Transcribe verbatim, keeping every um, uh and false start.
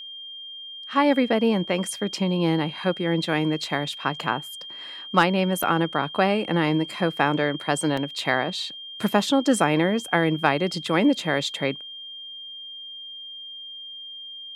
Hi, everybody, and thanks for tuning in. I hope you're enjoying the Cherish podcast. My name is Anna Brockway, and I am the co-founder and president of Cherish. Professional designers are invited to join the Cherish trade